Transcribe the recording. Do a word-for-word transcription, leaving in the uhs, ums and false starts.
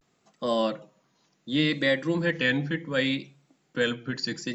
और ये बेडरूम है ten feet by twelve feet six inch